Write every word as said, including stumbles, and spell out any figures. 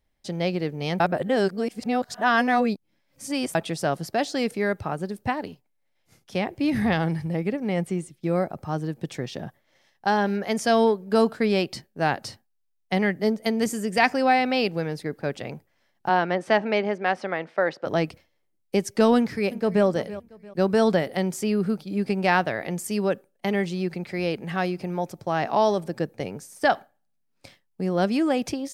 a negative Nancy, but no, see about yourself, especially if you're a positive Patty. Can't be around negative Nancy's if you're a positive Patricia. Um, and so go create that. And, and, and this is exactly why I made women's group coaching. Um, and Seth made his mastermind first, but like, it's go and create, go build it, go build it and see who you can gather and see what energy you can create and how you can multiply all of the good things. So we love you, ladies.